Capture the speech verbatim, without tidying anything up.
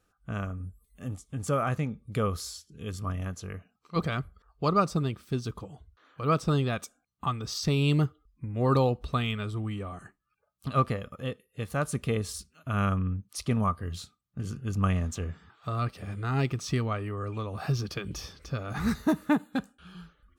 Um, and and so I think ghosts is my answer. Okay. What about something physical? What about something that's on the same mortal plane as we are? Okay. If that's the case, um, skinwalkers is, is my answer. Okay. Now I can see why you were a little hesitant to...